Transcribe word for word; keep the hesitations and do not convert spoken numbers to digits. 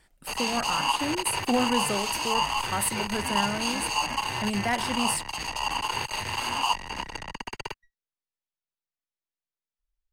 four options, four results, four possible personalities. I mean, that should be...